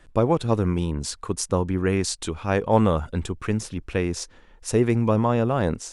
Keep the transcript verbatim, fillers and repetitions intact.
By what other means couldst thou be raised to high honour and to princely place, saving by my alliance?